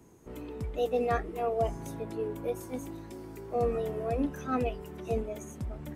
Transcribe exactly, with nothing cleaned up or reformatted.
They did not know what to do. This is only one comic in this book.